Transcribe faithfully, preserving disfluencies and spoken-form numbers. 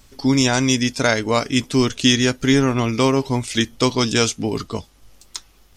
Dopo alcuni anni di tregua, i turchi riaprirono il loro conflitto con gli Asburgo.